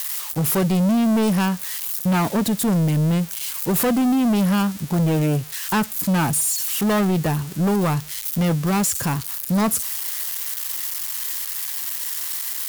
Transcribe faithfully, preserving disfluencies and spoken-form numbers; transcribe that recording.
ụfọdụ n'ime ha na ọtụtụ mmemme. Ụfọdụ n'ime ha gụnyere Arkansas, Florida, Iowa, Nebraska, North